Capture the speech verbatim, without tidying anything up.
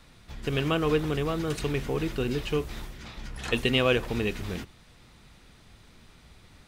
Este, mi hermano Batman y Batman son mis favoritos. De hecho, él tenía varios cómics de X-Men.